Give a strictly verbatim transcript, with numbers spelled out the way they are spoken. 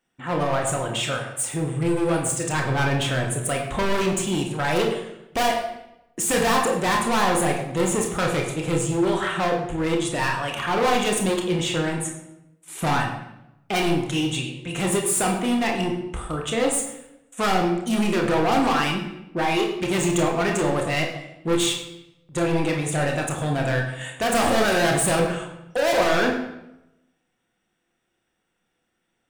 hello, I sell insurance. Who really wants to talk about insurance? It's like pulling teeth, right? But so that's that's why I was like, this is perfect, because you will help bridge that. Like, how do I just make insurance fun and engaging? Because it's something that you purchase from, you either go online, right? Because you don't want to deal with it, which, don't even get me started. That's a whole nother, that's a whole nother episode. Or